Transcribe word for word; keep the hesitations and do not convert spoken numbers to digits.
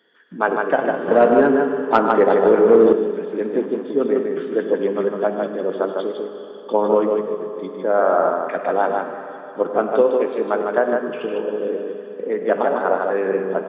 marcada extraña ante el acuerdo de los presidentes en funciones del gobierno de España, Pedro Sánchez, con la independentista catalana. Por tanto, ese marcar incluso eh, llamar a la sede del